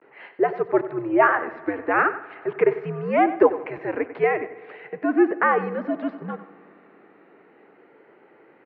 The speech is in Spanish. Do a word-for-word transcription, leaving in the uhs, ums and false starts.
las oportunidades, ¿verdad? El crecimiento que se requiere. Entonces ahí nosotros no